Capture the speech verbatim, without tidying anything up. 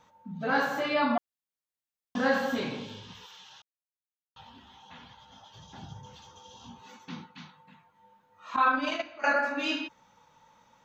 दृश्य या दृश्य हमें पृथ्वी